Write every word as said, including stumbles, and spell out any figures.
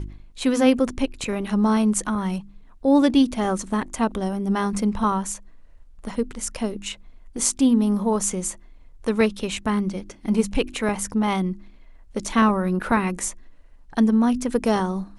she was able to picture in her mind's eye all the details of that tableau in the mountain pass, the hopeless coach, the steaming horses, the rakish bandit and his picturesque men, the towering crags, and the mite of a girl